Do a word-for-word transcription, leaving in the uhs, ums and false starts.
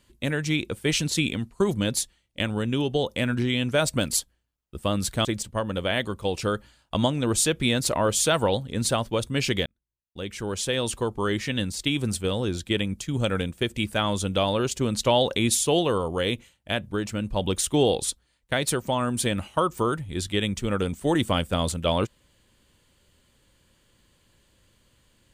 energy efficiency improvements, and renewable energy investments. The funds come from the State's Department of Agriculture. Among the recipients are several in southwest Michigan. Lakeshore Sales Corporation in Stevensville is getting two hundred fifty thousand dollars to install a solar array at Bridgman Public Schools. Keitzer Farms in Hartford is getting two hundred forty-five thousand dollars.